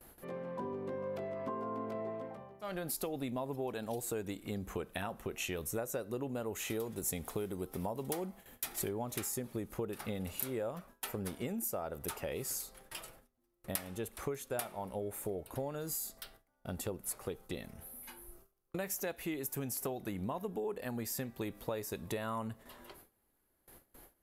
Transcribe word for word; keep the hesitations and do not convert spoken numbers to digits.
Going to install the motherboard and also the input-output shield. So that's that little metal shield that's included with the motherboard. So we want to simply put it in here from the inside of the case and just push that on all four corners until it's clicked in. The next step here is to install the motherboard, and we simply place it down